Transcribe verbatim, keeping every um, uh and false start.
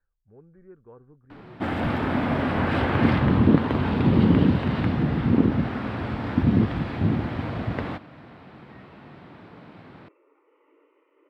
মন্দিরের গর্ভগৃহে